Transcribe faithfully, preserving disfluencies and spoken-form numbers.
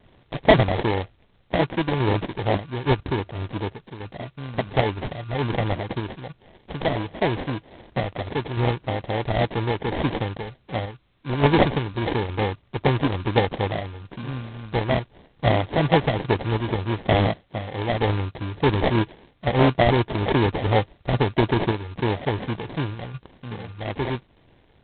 再来是在这边为止的话，用用铺的攻击都可以做得到，它不在一直翻，那一直翻的好处是什么？是在于后续呃，假设今天呃，头它真的这四千个呃，因为这四千个不是所有人都有登记人都有抽到 M N T， 对，那呃，三派下这个今天之前是发呃额外的 M N T， 或者是呃 A 八六结束了之后，它可以对这些人做后续的赋能，对，那就是